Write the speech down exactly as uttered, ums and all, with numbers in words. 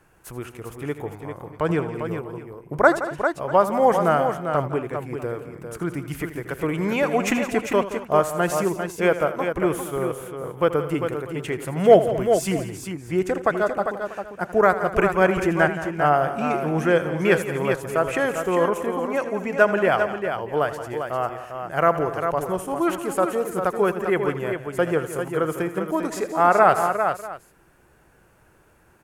с вышки Ростелеком планировал, планировал ее убрать. убрать. Возможно, Возможно, там были какие-то какие скрытые дефекты, которые не учли те, кто а, сносил это. Ну, плюс а, в этот день, как отмечается, мог быть сильный ветер, пока так аккуратно, предварительно. А, и уже местные власти сообщают, что Ростелеком не уведомлял власти о работе по сносу вышки. Соответственно, такое требование содержится в градостроительном кодексе. А раз